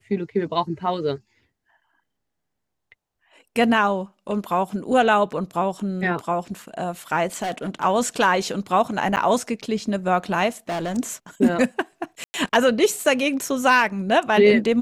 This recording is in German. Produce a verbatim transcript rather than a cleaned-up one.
Gefühl, okay, wir brauchen Pause. Genau, und brauchen Urlaub und brauchen, Ja, brauchen äh, Freizeit und Ausgleich und brauchen eine ausgeglichene Work-Life-Balance. ja, Also nichts dagegen zu sagen, ne? Weil in nee, dem